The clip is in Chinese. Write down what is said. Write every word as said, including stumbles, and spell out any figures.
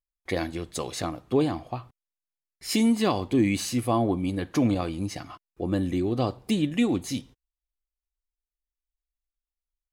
这样就走向了多样化。新教对于西方文明的重要影响啊，我们留到第六季